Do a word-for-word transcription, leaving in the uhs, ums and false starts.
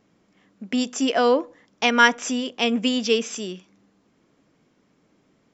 B T O M R T and V J C